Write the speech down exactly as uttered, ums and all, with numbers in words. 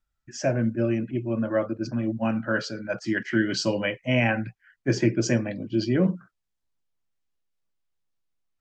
seven billion people in the world that there's only one person that's your true soulmate and they speak the same language as you.